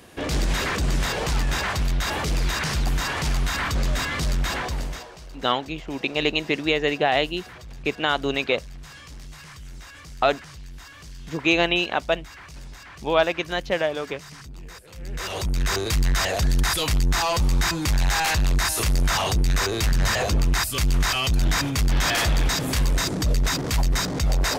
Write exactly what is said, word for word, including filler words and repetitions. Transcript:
गांव की शूटिंग है, लेकिन फिर भी ऐसा दिखाया है कि कितना आधुनिक है और झुकेगा नहीं अपन, वो वाला कितना अच्छा डायलॉग है।